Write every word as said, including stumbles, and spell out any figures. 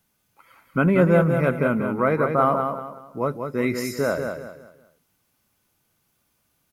Many of them have been right about what they said.